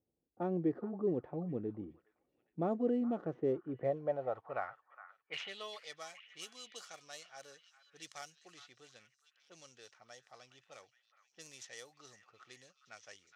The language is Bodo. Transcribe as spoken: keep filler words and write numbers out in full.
आं बेखौ गोमोथाव मोनोदि माबोरै माखासे इभेन्ट मेनेजारफोरा एसेल' एबा जेबो बोखारनाय आरो रिफान्ड पलिसिफोरजों सोमोन्दो थानाय फालांगिफोराव जोंनि सायाव गोहोम खोख्लैनो नाजायो।